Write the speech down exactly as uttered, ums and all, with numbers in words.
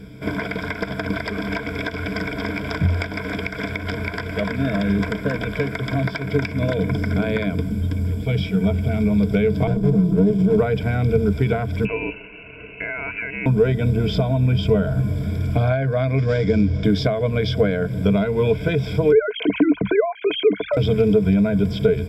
Governor, are you prepared to take the constitutional oath? I am. Place your left hand on the Bible, raise your right hand and repeat after me. Ronald Reagan do solemnly swear. I, Ronald Reagan, do solemnly swear that I will faithfully execute the office of President of the United States